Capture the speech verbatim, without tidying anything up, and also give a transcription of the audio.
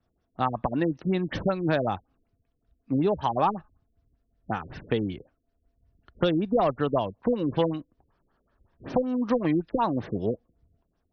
啊，把那筋撑开了，你就好了啊，非也。所以一定要知道，中风风重于脏腑，